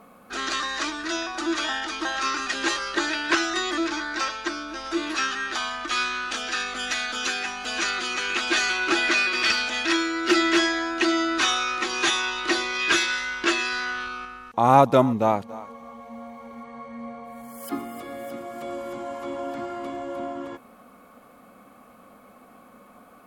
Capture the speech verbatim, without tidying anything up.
Adamlar.